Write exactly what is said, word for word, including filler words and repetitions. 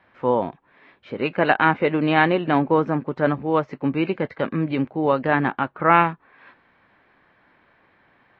four. Shirika la Afya Duniani linaongoza mkutano huo wa siku mbili katika mji mkuu wa Ghana, Accra,